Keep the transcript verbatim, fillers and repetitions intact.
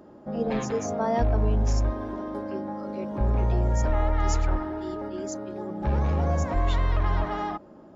Experiences via comments. You can get more details about this from the place below in the description.